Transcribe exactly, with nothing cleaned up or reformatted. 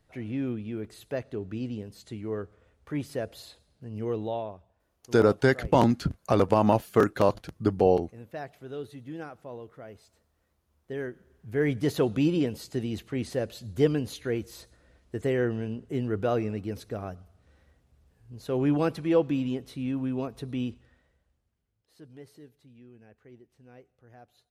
you, you expect obedience to your precepts and your law. Teda pont, ale vám förkat de ball. In fact, for those who do not follow Christ, their very disobedience to these precepts demonstrates that they are in, in rebellion against God. And so we want to be obedient to you. We want to be submissive to you. And I pray that tonight, perhaps